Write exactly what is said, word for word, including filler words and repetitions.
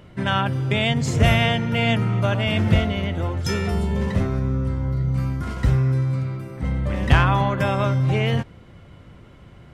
Not been standing but a minute or two. When out of his